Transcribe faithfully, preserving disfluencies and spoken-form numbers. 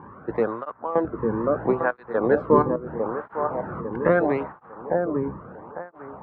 It didn't look one. It didn't look. We have it in this one. And we. And we. And we.